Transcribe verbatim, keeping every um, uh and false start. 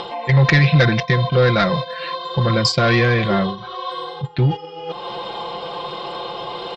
Tengo que vigilar el templo del agua, como la savia del agua. ¿Y tú?